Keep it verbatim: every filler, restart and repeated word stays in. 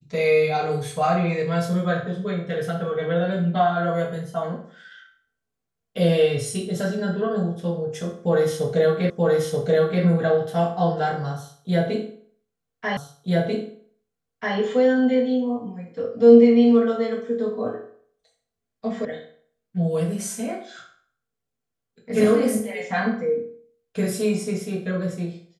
de, a los usuarios y demás. Eso me parece súper interesante porque es verdad que nunca lo había pensado, ¿no? Eh, sí, esa asignatura me gustó mucho, por eso, creo que por eso, creo que me hubiera gustado ahondar más. ¿Y a ti? Ahí, ¿Y a ti? ahí fue donde dimos, un momento, donde dimos lo de los protocolos, o fuera. Puede ser. Eso Creo que es sí. interesante. Que sí, sí, sí, creo que sí.